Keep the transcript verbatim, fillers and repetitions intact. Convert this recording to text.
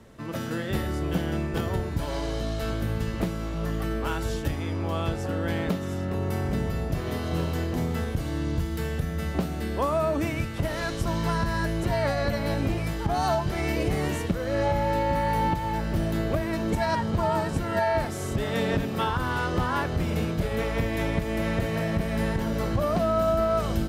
I'm a prisoner no more. My shame was a ransom. Oh, he canceled my debt and he called me his friend. When death was arrested and my life began. Oh,